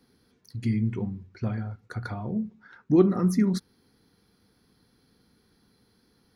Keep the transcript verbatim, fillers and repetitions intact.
Die Gegend um Playa Cacao wurden Anziehungspunkte